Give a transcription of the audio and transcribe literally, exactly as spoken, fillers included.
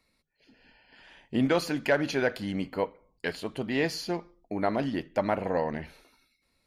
Indossa il camice da chimico e sotto di esso una maglietta marrone.